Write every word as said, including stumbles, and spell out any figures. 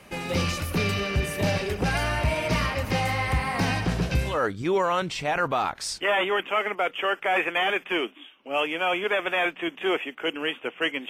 You are on Chatterbox. Yeah, you were talking about short guys and attitudes. Well, you know, you'd have an attitude, too, if you couldn't reach the friggin'